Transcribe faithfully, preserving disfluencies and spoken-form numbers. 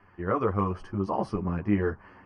your other host, who is also my dear